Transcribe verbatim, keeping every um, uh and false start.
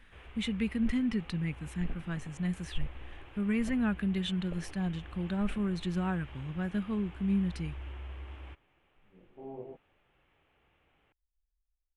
We should be contented to make the sacrifices necessary for raising our condition to the standard called out for as desirable by the whole community.